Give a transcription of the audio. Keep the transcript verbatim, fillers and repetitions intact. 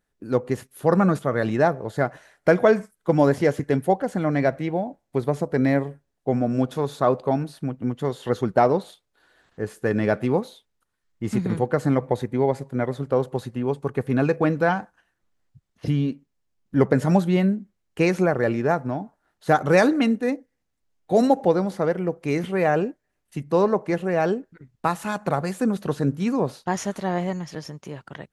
lo que forma nuestra realidad. O sea, tal cual, como decía, si te enfocas en lo negativo, pues vas a tener como muchos outcomes, mu- muchos resultados, este, negativos. Y si te Ujú. enfocas en lo positivo, vas a tener resultados positivos, porque a final de cuentas, si lo pensamos bien, ¿qué es la realidad, no? O sea, realmente, ¿cómo podemos saber lo que es real si todo lo que es real pasa a través de nuestros sentidos? Pasa a través de nuestros sentidos, correcto.